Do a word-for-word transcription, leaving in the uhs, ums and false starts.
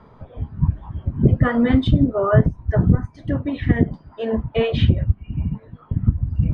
The convention was the first to be held in Asia.